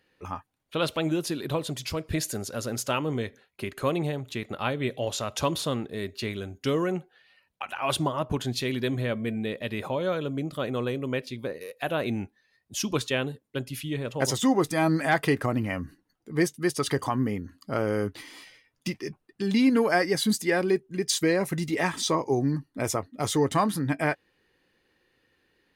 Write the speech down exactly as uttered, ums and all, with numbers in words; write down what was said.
har. Så lad os springe videre til et hold som Detroit Pistons, altså en stamme med Cade Cunningham, Jaden Ivey, Ausar Thompson, uh, Jalen Duren. Og der er også meget potentiale i dem her, men uh, er det højere eller mindre end Orlando Magic? Hvad, er der en, en superstjerne blandt de fire her, tror du? Altså superstjernen er Cade Cunningham, hvis, hvis der skal komme en. Uh, de, lige nu, er, jeg synes, de er lidt, lidt svære, fordi de er så unge. Altså, Ausar Thompson er